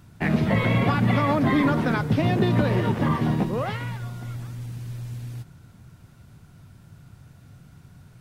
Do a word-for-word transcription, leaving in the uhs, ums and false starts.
Popcorn, peanuts, and a candy glaze.